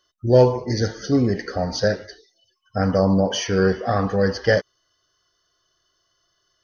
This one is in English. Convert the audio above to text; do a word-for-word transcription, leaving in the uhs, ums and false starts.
Love is a fluid concept, and I'm not sure if androids get